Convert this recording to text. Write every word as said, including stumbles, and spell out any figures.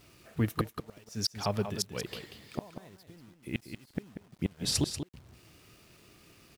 we've got races covered this week. Oh, man, it's been, it's been you know, slick.